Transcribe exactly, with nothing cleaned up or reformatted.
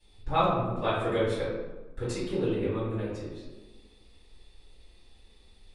Pardon, replied Fragoso, particularly among the natives.